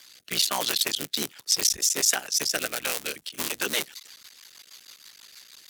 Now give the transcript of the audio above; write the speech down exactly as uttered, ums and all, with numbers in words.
puissance de ces outils. C'est, c'est, c'est ça, c'est ça la valeur de, qui est donnée.